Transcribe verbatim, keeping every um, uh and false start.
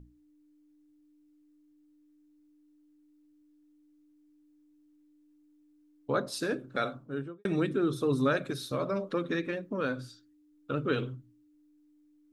Pode ser, cara. Eu joguei muito Souls-like, só dá um toque aí que a gente conversa. Tranquilo.